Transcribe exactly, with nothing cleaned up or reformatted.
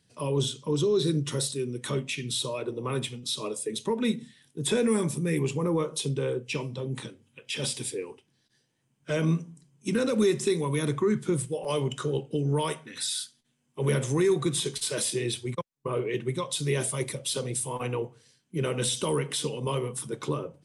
I was I was always interested in the coaching side and the management side of things. Probably the turnaround for me was when I worked under John Duncan at Chesterfield. Um, you know that weird thing where we had a group of what I would call all rightness, and we had real good successes. We got promoted. We got to the F A Cup semi-final, you know, an historic sort of moment for the club.